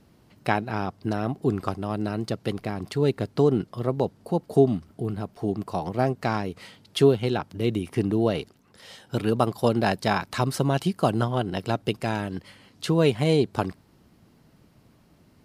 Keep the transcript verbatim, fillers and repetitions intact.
การอาบน้ำอุ่นก่อนนอนนั้นจะเป็นการช่วยกระตุ้นระบบควบคุมอุณหภูมิของร่างกายช่วยให้หลับได้ดีขึ้นด้วยหรือบางคนอาจจะทำสมาธิก่อนนอนนะครับเป็นการช่วยให้ผ่อน